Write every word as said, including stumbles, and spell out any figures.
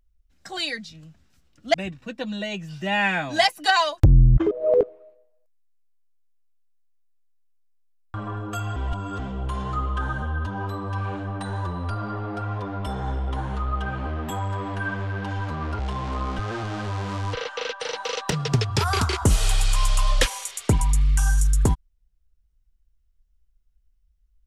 Clear, G. Let Baby, put them legs down. Let's go.